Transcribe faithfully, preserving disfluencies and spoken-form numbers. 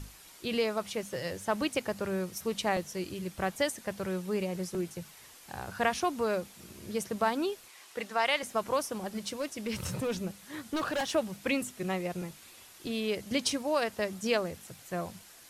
Или вообще с события, которые случаются, или процессы, которые вы реализуете, хорошо бы, если бы они предварялись вопросом, а для чего тебе это нужно? Ну, хорошо бы, в принципе, наверное. И для чего это делается в целом?